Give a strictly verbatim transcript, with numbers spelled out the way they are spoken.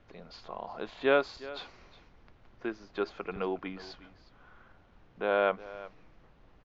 the install. It's just, this is just for the newbies. The